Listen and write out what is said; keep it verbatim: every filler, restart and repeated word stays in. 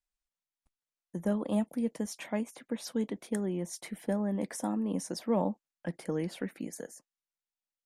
Though Ampliatus tries to persuade Attilius to fill in Exomnius' role, Attilius refuses.